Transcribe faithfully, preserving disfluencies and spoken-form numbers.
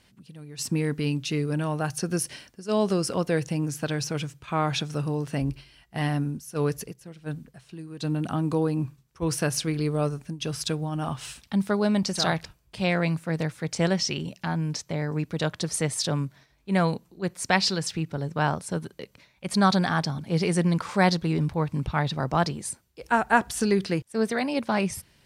you know, your smear being due and all that. So there's there's all those other things that are sort of part of the whole thing. Um, so it's it's sort of a, a fluid and an ongoing process, really, rather than just a one-off. And for women to stop. start caring for their fertility and their reproductive system, you know, with specialist people as well. So th- it's not an add-on. It is an incredibly important part of our bodies. Uh, absolutely. So is there any advice